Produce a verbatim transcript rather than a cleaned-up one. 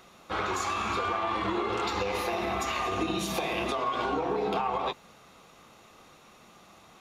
around the world to their fans, and these fans are a growing power.